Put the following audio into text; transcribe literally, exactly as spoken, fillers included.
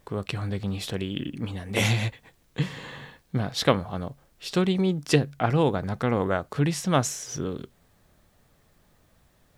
僕は基本的に一人身なんでまあしかもあの一人身じゃあろうがなかろうがクリスマス